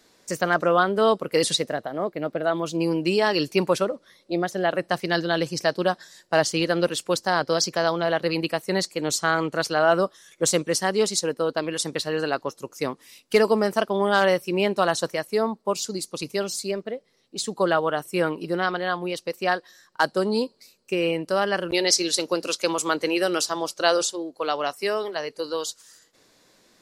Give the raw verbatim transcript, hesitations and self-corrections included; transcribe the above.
se están aprobando, porque de eso se trata, ¿no? Que no perdamos ni un día, que el tiempo es oro, y más en la recta final de una legislatura, para seguir dando respuesta a todas y cada una de las reivindicaciones que nos han trasladado los empresarios y, sobre todo, también los empresarios de la construcción. Quiero comenzar con un agradecimiento a la asociación por su disposición siempre y su colaboración, y de una manera muy especial a Toñi, que en todas las reuniones y los encuentros que hemos mantenido nos ha mostrado su colaboración, la de todos